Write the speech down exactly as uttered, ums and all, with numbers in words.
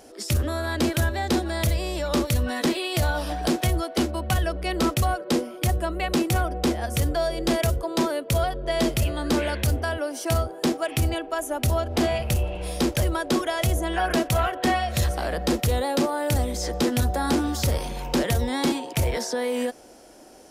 Eso no da ni rabia, yo me río, yo me río. No tengo tiempo para lo que no aporte. Ya cambié mi norte, haciendo dinero como deporte. Y no ando la cuenta los shows, el parking y el pasaporte. Estoy madura, dicen los reportes. Ahora tú quieres volver, sé que no tan sé. Espérame ahí, que yo soy yo.